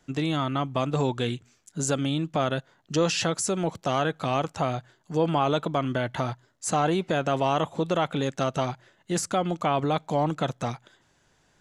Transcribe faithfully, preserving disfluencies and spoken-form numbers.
अंदर आना बंद हो गई। ज़मीन पर जो शख्स मुख्तार कार था वो मालिक बन बैठा, सारी पैदावार खुद रख लेता था। इसका मुकाबला कौन करता?